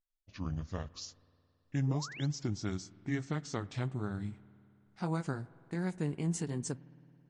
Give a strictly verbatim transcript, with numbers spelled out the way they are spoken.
altering effects. In most instances, the effects are temporary. However, there have been incidents of